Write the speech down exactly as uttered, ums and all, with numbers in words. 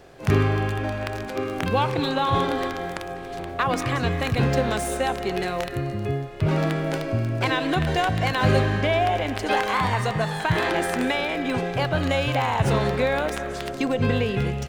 Walking along, I was kind of thinking to myself, you know, and I looked up and I looked dead into the eyes of the finest man you ever laid eyes on. Girls, you wouldn't believe it.